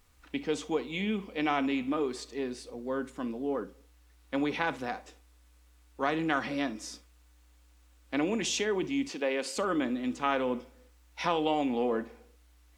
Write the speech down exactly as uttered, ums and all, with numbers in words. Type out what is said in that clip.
Because what you and I need most is a word from the Lord. And we have that right in our hands. And I want to share with you today a sermon entitled, How Long, Lord?